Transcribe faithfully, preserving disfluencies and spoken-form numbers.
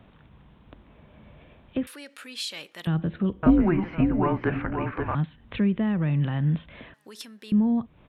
If we appreciate that others will always see the world differently from us through their own lens, we can be more